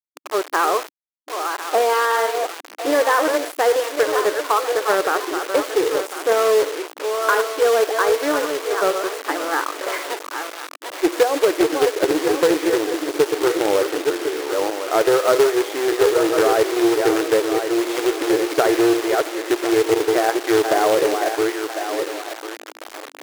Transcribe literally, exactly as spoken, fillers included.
hotel. And, you know, that was exciting for me to talk to her about these issues. So I feel like I really need to vote this time around. It sounds like this is a, I mean, inflation is such a personal election for you. Are there other issues that really drive you, things that you would be excited to be able to cast your ballot and where your ballot